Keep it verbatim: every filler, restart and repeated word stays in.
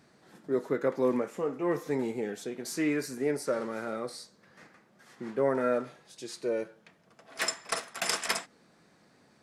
real quick upload my front door thingy here. So you can see this is the inside of my house. The doorknob is just a